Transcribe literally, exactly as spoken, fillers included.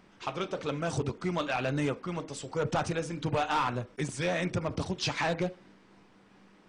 حضرتك لما اخد القيمه الاعلانيه القيمه التسويقيه بتاعتي لازم تبقى اعلى. ازاي انت ما بتاخدش حاجه